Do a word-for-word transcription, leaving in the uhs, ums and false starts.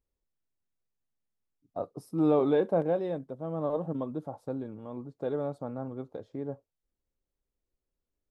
اصل لو لقيتها غالية انت فاهم، انا اروح المالديف احسن لي. المالديف تقريبا اسمع انها من غير تأشيرة.